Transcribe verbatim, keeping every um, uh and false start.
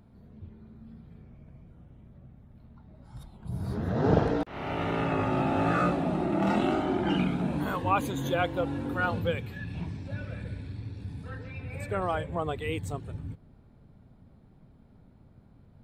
And watch this jacked up Crown Vic. It's gonna run like eight something.